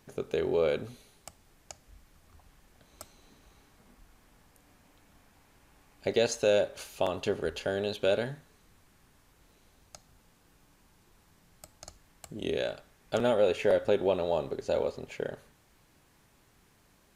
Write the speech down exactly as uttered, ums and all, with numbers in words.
that they would. I guess that font of return is better. Yeah, I'm not really sure. I played one-on-one because I wasn't sure.